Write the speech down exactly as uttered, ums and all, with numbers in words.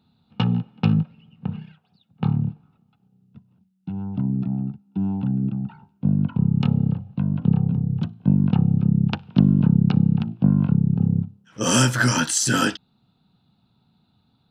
I've got such